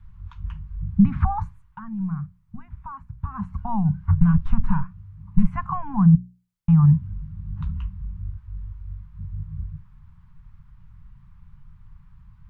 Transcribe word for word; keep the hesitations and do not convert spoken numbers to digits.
The first animal wey fast pass all na cheetah. The second one lion.